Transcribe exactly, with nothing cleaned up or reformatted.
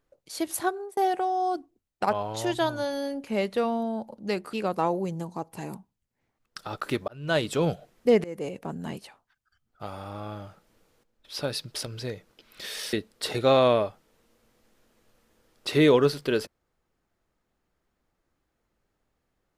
십삼 세로 아, 낮추자는 계정, 네, 그기가 나오고 있는 것 같아요. 아, 그게 만 나이죠? 네네네, 만 나이죠. 아, 십사, 십삼 세. 제가 제 어렸을 때를